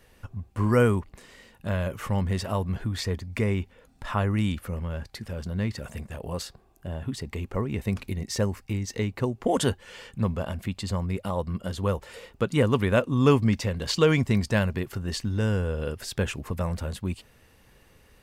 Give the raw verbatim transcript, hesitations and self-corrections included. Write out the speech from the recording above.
Bro uh, from his album Who Said Gay Paris from uh, two thousand eight, I think that was. Uh, Who Said Gay Paris, I think in itself is a Cole Porter number and features on the album as well. But yeah, lovely that. Love Me Tender, slowing things down a bit for this love special for Valentine's week.